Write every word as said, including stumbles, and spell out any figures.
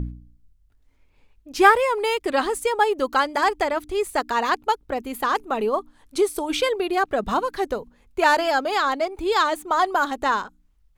જ્યારે અમને એક રહસ્યમય દુકાનદાર તરફથી સકારાત્મક પ્રતિસાદ મળ્યો, જે સોશિયલ મીડિયા પ્રભાવક હતો, ત્યારે અમે આનંદથી આસમાનમાં હતાં.